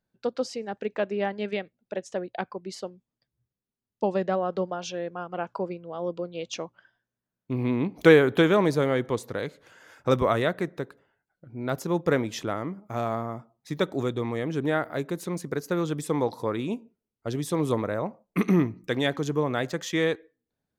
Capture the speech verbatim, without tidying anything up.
toto si napríklad ja neviem predstaviť, ako by som povedala doma, že mám rakovinu alebo niečo. Mm-hmm. To je, to je veľmi zaujímavý postreh, lebo aj ja keď tak nad sebou premýšľam a si tak uvedomujem, že mňa, aj keď som si predstavil, že by som bol chorý a že by som zomrel, tak nejako, že bolo najťažšie